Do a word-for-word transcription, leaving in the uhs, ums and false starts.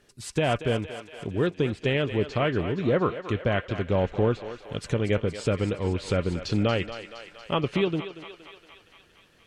step, and where things stand with Tiger, will he ever get back to the golf course? That's coming up at seven oh seven tonight. On the field